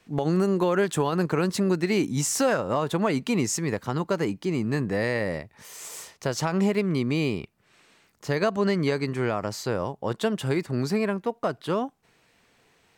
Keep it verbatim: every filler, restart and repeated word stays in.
먹는 거를 좋아하는 그런 친구들이 있어요. 어, 정말 있긴 있습니다. 간혹가다 있긴 있는데. 자, 장혜림 님이 제가 보낸 이야기인 줄 알았어요. 어쩜 저희 동생이랑 똑같죠?